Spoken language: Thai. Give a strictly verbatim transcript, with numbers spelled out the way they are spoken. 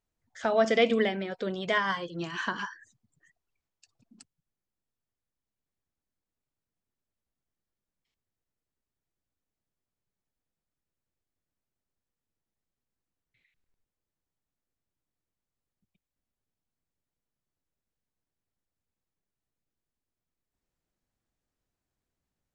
เขาว่าจะได้ดูแลแมวตัวนี้ได้อย่างเงี้ยค่ะ